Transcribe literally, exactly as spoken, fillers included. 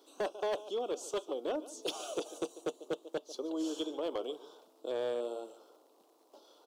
You want to suck my nuts? It's the only way you're getting my money. Uh...